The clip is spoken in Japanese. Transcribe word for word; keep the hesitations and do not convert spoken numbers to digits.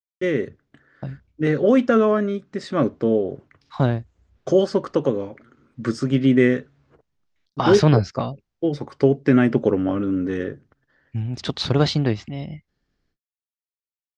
で、はい。で、大分側に行ってしまうと、はい。高速とかがぶつ切りで、あ、大分そうなんですか。高速通ってないところもあるんで、うん、ちょっとそれはしんどいですね。